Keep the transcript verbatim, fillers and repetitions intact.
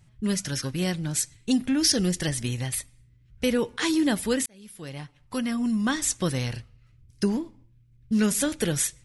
nuestros gobiernos, incluso nuestras vidas. Pero hay una fuerza ahí fuera con aún más poder. Tú, nosotros,